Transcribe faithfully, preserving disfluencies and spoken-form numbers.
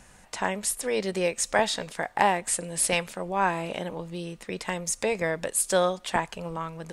times three to the expression for x and the same for y, and it will be three times bigger but still tracking along with